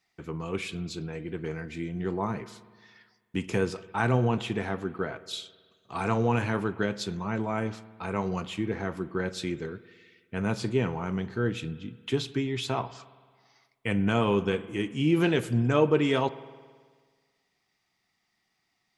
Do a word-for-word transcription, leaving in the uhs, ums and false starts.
emotions and negative energy in your life, because I don't want you to have regrets. I don't want to have regrets in my life. I don't want you to have regrets either. And that's, again, why I'm encouraging you, just be yourself and know that even if nobody else